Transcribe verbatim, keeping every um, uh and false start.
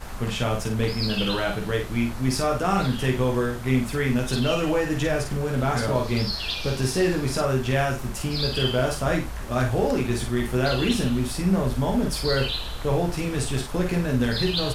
putting shots and making them at a rapid rate. We we saw Donovan take over game three, and that's another way the Jazz can win a basketball yeah. game. But to say that we saw the Jazz, the team at their best, I, I wholly disagree for that reason. We've seen those moments where the whole team is just clicking and they're hitting those